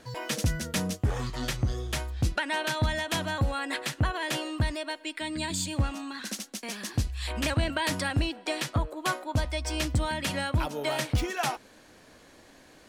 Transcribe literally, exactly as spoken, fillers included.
Bana bawala baba wana baba limba ne bapika nyashi wama newe bantamidde okuba kuba tekintwalira budde